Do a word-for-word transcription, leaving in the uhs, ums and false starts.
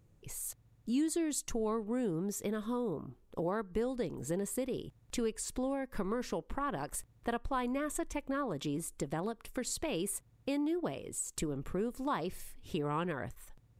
Users tour rooms in a home or buildings in a city to explore commercial products that apply NASA technologies developed for space in new ways to improve life here on Earth.